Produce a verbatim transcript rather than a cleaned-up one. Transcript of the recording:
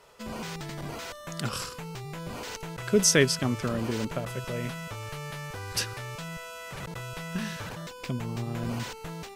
Ugh. Could save Scum through and do them perfectly. Come on.